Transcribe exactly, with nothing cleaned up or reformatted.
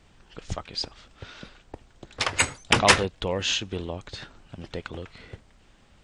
Go fuck yourself. Like all the doors should be locked. Let me take a look.